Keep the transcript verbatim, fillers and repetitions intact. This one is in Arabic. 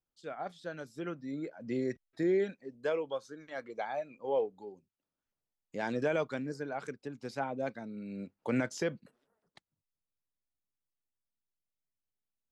قفشه نزله دقيقة دقيقتين، اداله باصين يا جدعان هو والجون. يعني ده لو كان نزل اخر تلت ساعه ده كان كنا كسبنا.